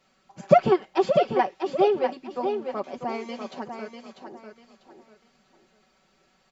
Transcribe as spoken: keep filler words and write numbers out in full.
Still can actually like is there really people from S I M then they transfer then they transfer